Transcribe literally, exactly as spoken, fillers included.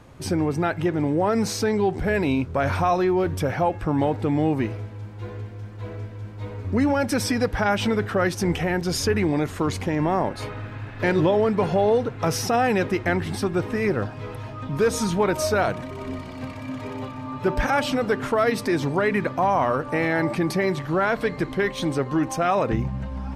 Jackson was not given one single penny by Hollywood to help promote the movie. We went to see The Passion of the Christ in Kansas City when it first came out. And lo and behold, a sign at the entrance of the theater. This is what it said. The Passion of the Christ is rated R and contains graphic depictions of brutality,